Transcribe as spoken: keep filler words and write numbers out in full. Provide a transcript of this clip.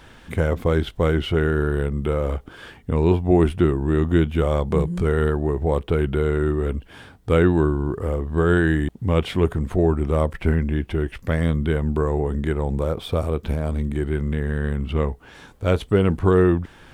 Cafe Spacer, and uh, you know, those boys do a real good job mm-hmm. up there with what they do, and they were uh, very much looking forward to the opportunity to expand Denbrough and get on that side of town and get in there, and so that's been improved.